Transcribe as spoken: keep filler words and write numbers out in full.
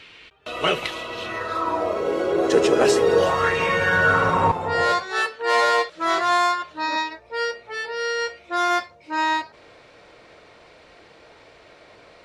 Welcome to Jurassic Park.